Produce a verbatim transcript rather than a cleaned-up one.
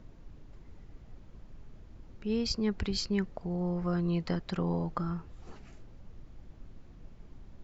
песня преснякова недотрога